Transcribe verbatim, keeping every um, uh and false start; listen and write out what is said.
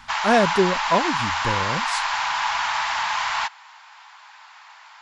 I adore all you boys.